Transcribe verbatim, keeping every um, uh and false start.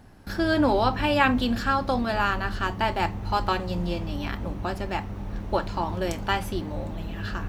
คือหนูว่าพยายามกินข้าวตรงเวลานะคะแต่แบบพอตอนเย็นๆอย่างเงี้ยหนูก็จะแบบปวดท้องเลยใต้สี่โมงอะไรเงี้ยค่ะ